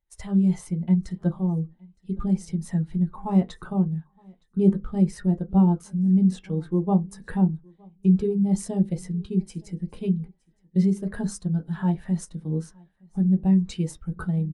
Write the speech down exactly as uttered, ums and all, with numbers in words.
As Taliesin entered the hall, he placed himself in a quiet corner, near the place where the bards and the minstrels were wont to come, in doing their service and duty to the king, as is the custom at the high festivals, when the bounty is proclaimed,